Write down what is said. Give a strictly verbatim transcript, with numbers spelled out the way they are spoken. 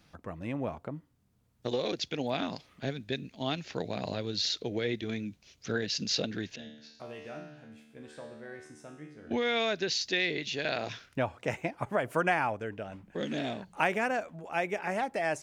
Mark Brumley, and welcome. Hello, it's been a while. I haven't been on for a while. I was away doing various and sundry things. Are they done? Have you finished all the various and sundries? Or? Well, at this stage, yeah. No, okay. All right. For now, they're done. For now. I gotta. I, I have to ask.